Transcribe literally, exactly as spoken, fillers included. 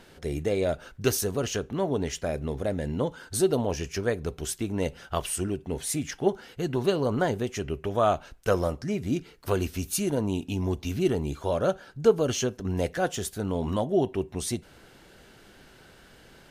Та идея да се вършат много неща едновременно, за да може човек да постигне абсолютно всичко, е довела най-вече до това талантливи, квалифицирани и мотивирани хора да вършат некачествено много от относително